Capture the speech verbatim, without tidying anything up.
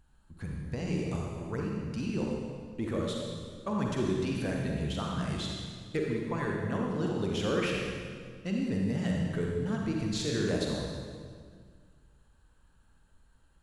convey a great deal, because, owing to the defect in his eyes, it required no little exertion, and even then could not be considered as a